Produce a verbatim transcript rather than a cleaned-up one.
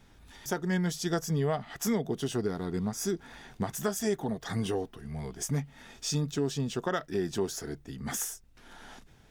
昨年のしちがつには初のご著書であられます松田聖子の誕生というものですね、新潮新書から、えー、上梓されています。